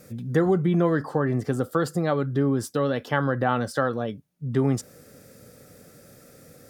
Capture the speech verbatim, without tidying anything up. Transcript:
there would be no recordings because the first thing I would do is throw that camera down and start like doing